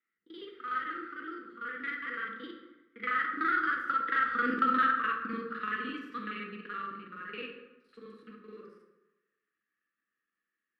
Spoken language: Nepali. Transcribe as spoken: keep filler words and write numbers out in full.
यी फारमहरू भर्नका लागि रातमा वा सप्ताहन्तमा आफ्नो खाली समय बिताउने बारे सोच्नुहोस्।